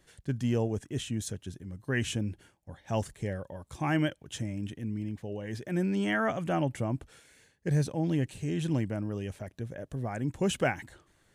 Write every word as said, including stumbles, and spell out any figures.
to deal with issues such as immigration or healthcare or climate change in meaningful ways. And in the era of Donald Trump, it has only occasionally been really effective at providing pushback.